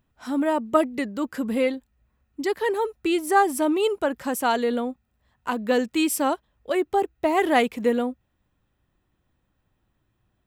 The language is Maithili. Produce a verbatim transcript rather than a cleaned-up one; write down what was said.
हमरा बड्ड दुख भेल जखन हम पिज्जा जमीन पर खसा लेलहुँ आ गलतीसँ ओहि पर पैर राखि देलहुँ।